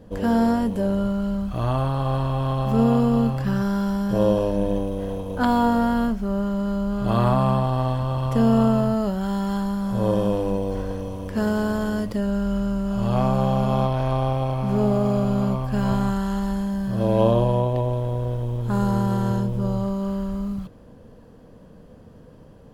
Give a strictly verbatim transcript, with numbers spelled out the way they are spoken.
Kado Voka Avo Doa Kado Voka Avo